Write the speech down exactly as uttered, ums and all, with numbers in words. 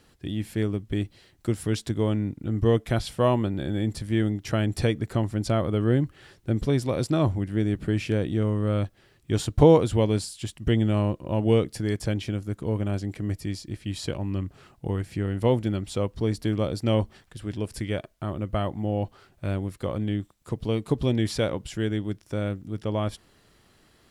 that you feel would be good for us to go and, and broadcast from and, and interview and try and take the conference out of the room, then please let us know. We'd really appreciate your uh, your support, as well as just bringing our, our work to the attention of the organising committees if you sit on them or if you're involved in them. So please do let us know, because we'd love to get out and about more. Uh, we've got a new couple of couple of new setups really with uh, with the live.